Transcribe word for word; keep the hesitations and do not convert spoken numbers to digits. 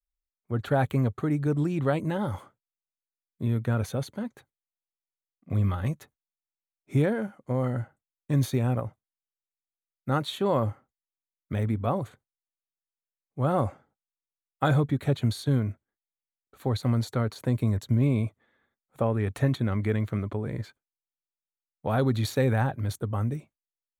We're tracking a pretty good lead right now. You got a suspect? We might. Here or in Seattle? Not sure. Maybe both. Well, I hope you catch him soon, before someone starts thinking it's me with all the attention I'm getting from the police. Why would you say that, Mister Bundy?